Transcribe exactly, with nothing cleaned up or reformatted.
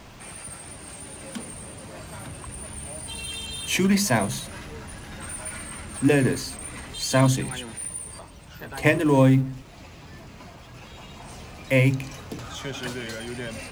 chili sauce, lettuce, sausage, tenderloin, egg, 确实这个有点